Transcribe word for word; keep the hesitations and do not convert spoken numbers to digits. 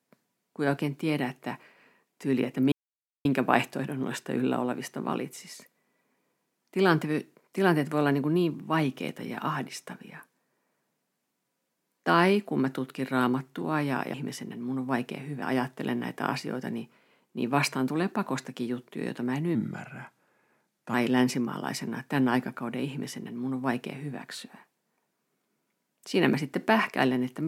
kun ei oikein tiedä, että tyyli, että minkä vaihtoehdon noista yllä olevista valitsisi. Tilante- tilanteet voi olla niin, niin vaikeita ja ahdistavia. Tai kun mä tutkin Raamattua ja ihmisenä mun on vaikea hyvä ajattelen näitä asioita, niin, niin vastaan tulee pakostakin juttuja, joita mä en ymmärrä. Tai länsimaalaisena tämän aikakauden ihmisenä mun on vaikea hyväksyä. Siinä mä sitten pähkäilen, että